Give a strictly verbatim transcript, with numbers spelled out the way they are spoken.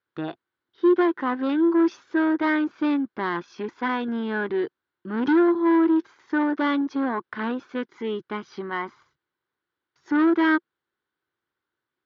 て、日高弁護士相談センター主催による無料法律相談所を開設いたします。相談